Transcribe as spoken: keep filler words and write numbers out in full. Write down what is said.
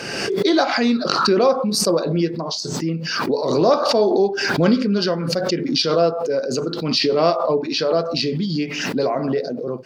إلى حين اختراق مستوى ال مية واثناشر ستين وإغلاق فوقه. وهنيك بنرجع بنفكر بإشارات إذا بدكم شراء أو بإشارات إيجابية للعملة الأوروبية.